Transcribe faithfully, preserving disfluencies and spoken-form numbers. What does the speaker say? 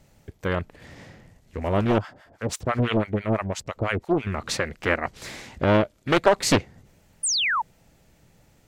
Jumalan ja Westfalen armosta kai kunnaksen kerran. Me kaksi